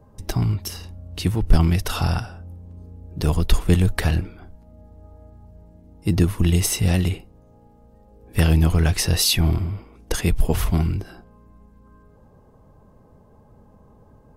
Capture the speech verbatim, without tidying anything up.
détente qui vous permettra de retrouver le calme et de vous laisser aller vers une relaxation très profonde.